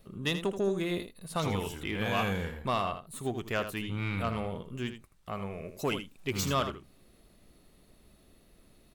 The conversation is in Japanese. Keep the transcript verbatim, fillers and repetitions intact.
伝統工芸産業っていうのは、ね、まあすごく手厚い、うん、あのあの濃い歴史のある